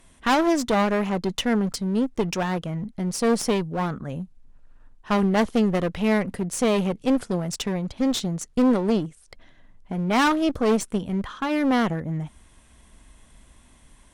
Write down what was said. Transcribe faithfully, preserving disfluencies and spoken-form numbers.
How his daughter had determined to meet the dragon and so save Wantley. How nothing that a parent could say had influenced her intentions in the least, and now he placed the entire matter in the